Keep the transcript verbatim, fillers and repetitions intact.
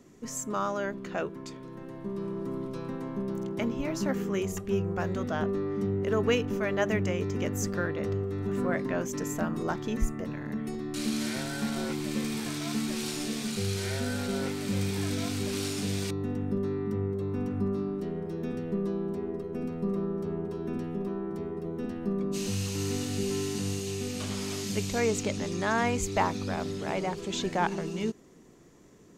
smaller coat. And here's her fleece being bundled up. It'll wait for another day to get skirted before it goes to some lucky spinner. Victoria's getting a nice back rub right after she got her new